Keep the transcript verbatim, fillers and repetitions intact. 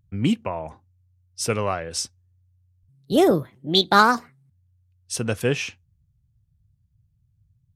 Meatball, said Elias. You, Meatball, said the fish.